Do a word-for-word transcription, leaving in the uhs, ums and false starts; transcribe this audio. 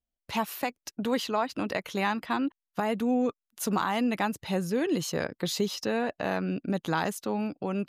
perfekt durchleuchten und erklären kann, weil du zum einen eine ganz persönliche Geschichte ähm, mit Leistung und